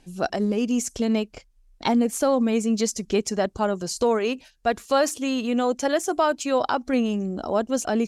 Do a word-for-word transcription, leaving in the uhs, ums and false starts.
a ladies' clinic. And it's so amazing just to get to that part of the story. But firstly, you know, tell us about your upbringing. What was Ali